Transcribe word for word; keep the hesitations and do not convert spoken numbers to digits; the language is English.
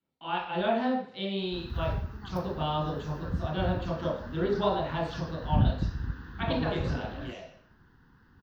I, I don't have any like chocolate bars or chocolate. I don't have chocolate drops. There is one that has chocolate on it. I can get to that. Yeah.